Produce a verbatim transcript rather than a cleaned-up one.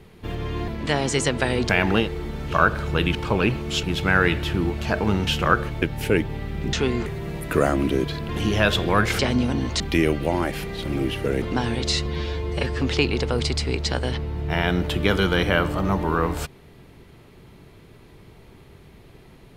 Theirs is a very family. Stark, Lady Tully. He's married to Catelyn Stark. Very true. Grounded. He has a large, genuine, dear wife. Someone who's very married. They're completely devoted to each other. And together they have a number of